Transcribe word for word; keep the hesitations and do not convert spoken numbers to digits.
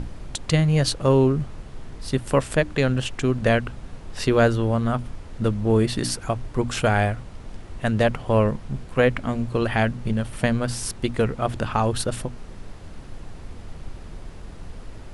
ten years old, she perfectly understood that she was one of the voices of Brookshire, and that her great-uncle had been a famous Speaker of the House of